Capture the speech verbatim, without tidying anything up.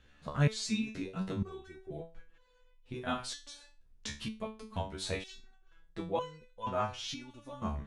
"I see the other movie warp," he asked, to keep up the conversation. "The one on our shield of arm."